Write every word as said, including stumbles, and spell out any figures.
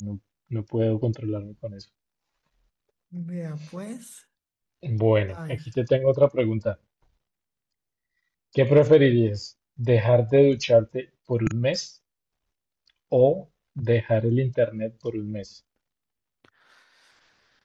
No, no puedo controlarme con eso. Vea pues. Bueno, A ver. aquí te tengo otra pregunta. ¿Qué preferirías? ¿Dejar de ducharte por un mes o dejar el internet por un mes?